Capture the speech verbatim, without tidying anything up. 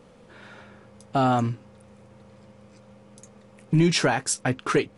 um, new tracks, I'd create